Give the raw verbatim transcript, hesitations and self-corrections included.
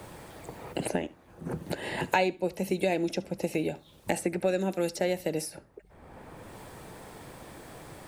Sí. Hay puestecillos, hay muchos puestecillos. Así que podemos aprovechar y hacer eso.